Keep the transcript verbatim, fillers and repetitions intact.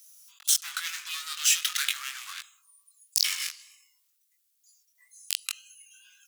Спокійно було на душі, то так його й немає.